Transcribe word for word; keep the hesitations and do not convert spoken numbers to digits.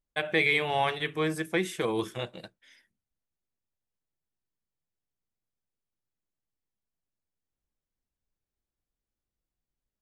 Eu peguei um ônibus e foi show.